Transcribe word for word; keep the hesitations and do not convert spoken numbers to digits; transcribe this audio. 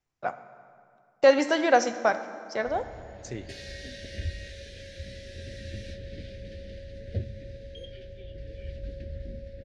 ¿Te has visto Jurassic Park, cierto? Sí.